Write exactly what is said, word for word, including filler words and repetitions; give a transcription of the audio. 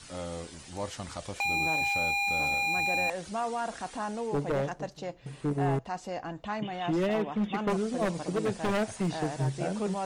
وارشان خطا شده بود که شاید مگر از ما وار خطا نو په خاطر چې تاسو ان ټایم یا او وخت ما راځي کوم